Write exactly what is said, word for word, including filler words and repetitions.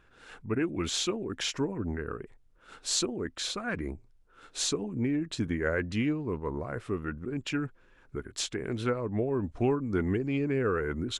But it was so extraordinary, so exciting, so near to the ideal of a life of adventure that it stands out more important than many an era in this